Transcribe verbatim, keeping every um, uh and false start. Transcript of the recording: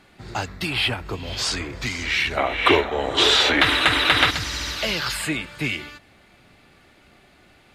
a déjà commencé. Déjà commencé. R C T.